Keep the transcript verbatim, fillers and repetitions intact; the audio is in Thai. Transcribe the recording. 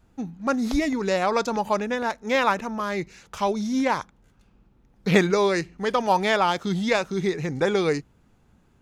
มันเหี้ยอยู่แล้วเราจะมองเขาในแง่ร้ายทำไมเขาเหี้ยเห็นเลยไม่ต้องมองแง่ร้ายคือเหี้ยคือเห็นเห็นได้เลย